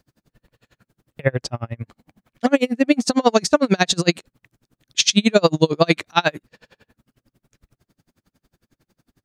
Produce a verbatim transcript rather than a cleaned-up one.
airtime. I mean, I mean, some of like some of the matches, like Shida look like I.